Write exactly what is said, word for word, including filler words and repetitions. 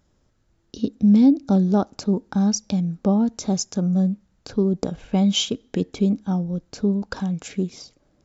IT meant A lot to us and bore testament to the friendship between our two countries